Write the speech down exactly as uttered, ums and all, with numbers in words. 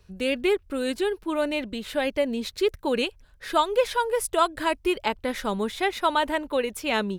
দের প্রয়োজন পূরণের বিষয়টা নিশ্চিত করে সঙ্গে সঙ্গে স্টক ঘাটতির একটা সমস্যার সমাধান করেছি আমি।